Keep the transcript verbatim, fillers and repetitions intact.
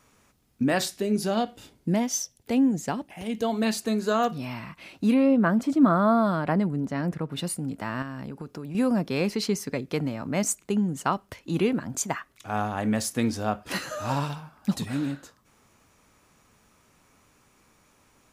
Mess things up? Mess things up? Hey, don't mess things up. Yeah, 일을 망치지 마 라는 문장 들어보셨습니다. 이것도 유용하게 쓰실 수가 있겠네요. Mess things up, 일을 망치다. Ah, I messed things up. Ah, dang it.